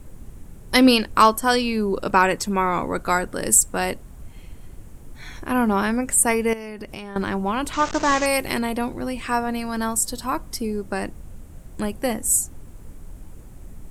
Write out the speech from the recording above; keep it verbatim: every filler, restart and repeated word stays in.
I mean, I'll tell you about it tomorrow regardless, but I don't know, I'm excited and I want to talk about it and I don't really have anyone else to talk to but like this.